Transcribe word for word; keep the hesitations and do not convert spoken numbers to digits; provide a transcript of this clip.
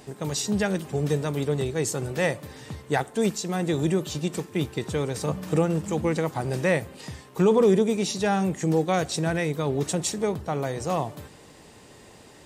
그러니까 뭐 신장에도 도움된다 뭐 이런 얘기가 있었는데 약도 있지만 이제 의료기기 쪽도 있겠죠. 그래서 그런 쪽을 제가 봤는데 글로벌 의료기기 시장 규모가 지난해 오천칠백억 달러에서